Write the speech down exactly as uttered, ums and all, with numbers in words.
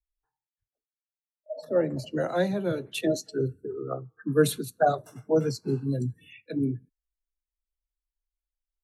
Sorry, Mister Mayor. I had a chance to, to uh, converse with staff before this meeting, and, and